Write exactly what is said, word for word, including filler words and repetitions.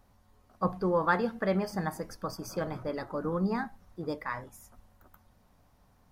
Obtuvo varios premios en las exposiciones de La Coruña y de Cádiz.